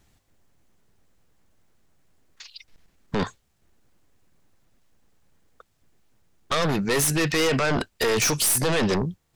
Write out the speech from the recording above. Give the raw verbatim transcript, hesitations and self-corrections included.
Hı. Abi Vez Bebe'ye ben e, çok izlemedim.